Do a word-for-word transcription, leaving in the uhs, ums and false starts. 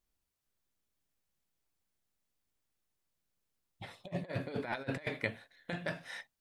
تعالى تكة.